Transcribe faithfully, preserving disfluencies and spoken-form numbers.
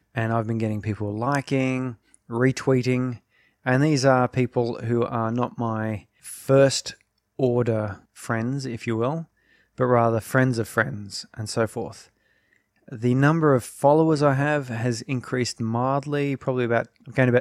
and I've been getting people liking, retweeting, and these are people who are not my first order friends, if you will, but rather friends of friends and so forth. The number of followers I have has increased mildly, probably about, I've gained about